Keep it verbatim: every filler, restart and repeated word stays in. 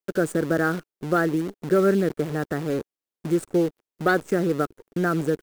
کا سربراہ والی گورنر کہلاتا ہے، جس کو بادشاہ وقت نامزد